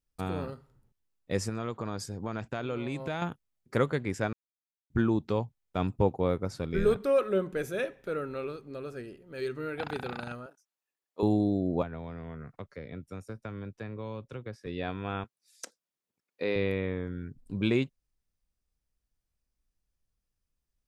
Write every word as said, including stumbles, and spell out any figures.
Ah, ¿Cómo? ese no lo conoces. Bueno, está No. Lolita, creo que quizá no. Pluto, tampoco de casualidad. Pluto lo empecé, pero no lo, no lo seguí. Me vi el primer capítulo nada más. Uh, bueno, bueno, bueno. Ok, entonces también tengo otro que se llama eh, Bleach.